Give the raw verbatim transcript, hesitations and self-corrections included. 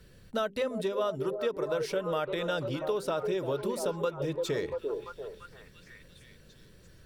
નાટ્યમ જેવા નૃત્ય પ્રદર્શન માટેના ગીતો સાથે વધુ સંબંધિત છે.